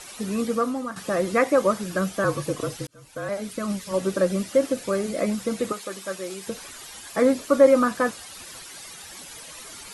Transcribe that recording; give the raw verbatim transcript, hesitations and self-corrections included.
Seguinte, vamos marcar. Já que eu gosto de dançar, você gosta de dançar, esse é um hobby pra gente, sempre foi, a gente sempre gostou de fazer isso. A gente poderia marcar